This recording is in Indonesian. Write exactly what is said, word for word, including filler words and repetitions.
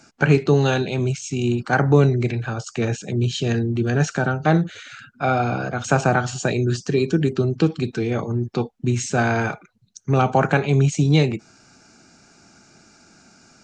perhitungan emisi karbon greenhouse gas emission, di mana sekarang kan eh, raksasa-raksasa industri itu dituntut gitu ya untuk bisa melaporkan emisinya gitu.